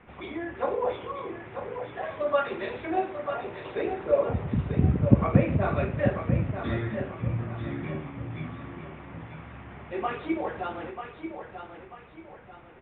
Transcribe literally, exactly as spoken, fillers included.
Weird noise. That's somebody's instrument? Somebody's instrument? I think so. I think so. My bass sounds like this. My bass sounds like this. And my keyboard sounds like, and my keyboard sounds like, and my keyboard sounds like.